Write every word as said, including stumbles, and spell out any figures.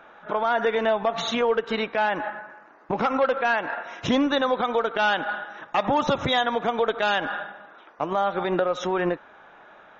പ്രവാചകന് വഹ്ശിയോട് ചിരിക്കാൻ മുഖം കൊടുക്കാൻ, ഹിന്ദിന് മുഖം കൊടുക്കാൻ, അബൂ സുഫിയാന് മുഖം കൊടുക്കാൻ അള്ളാഹുവിന്റെ റസൂലിന്